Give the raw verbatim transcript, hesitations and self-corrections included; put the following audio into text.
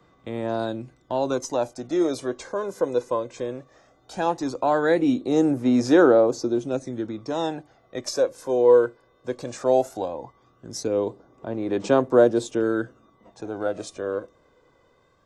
And all that's left to do is return from the function. Count is already in v zero, so there's nothing to be done except for the control flow. And so I need a jump register to the register